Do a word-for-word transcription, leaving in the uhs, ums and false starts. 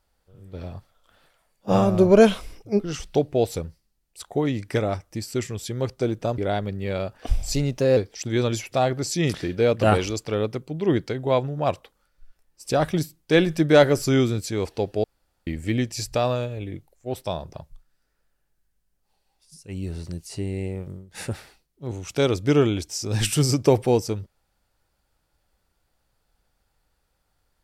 Да. А, а, добре. Кажеш в топ осем. С кой игра? Ти всъщност имахте ли там играеме ние сините? Защото вие нали останахте сините. Идеята да. беше да стреляте по другите, главно Марто. С тях ли, те ли ти бяха съюзници в топ осем? И Вили ти стана или какво стана там? Съюзници... Въобще разбирали ли сте се нещо за топ осем?